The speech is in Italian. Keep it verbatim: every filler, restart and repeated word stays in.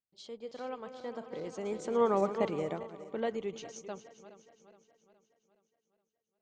C'è dietro la macchina da presa, iniziando una nuova carriera, quella di regista.